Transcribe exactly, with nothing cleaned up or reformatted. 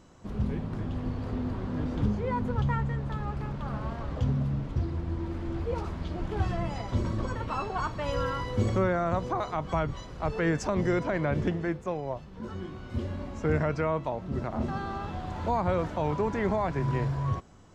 哎，你需要这么大阵仗要干嘛？哟，这个哎，为了保护阿飞吗？对啊，他怕阿爸阿飞唱歌太难听被揍啊，所以他就要保护他。哇，还有好多电话亭耶！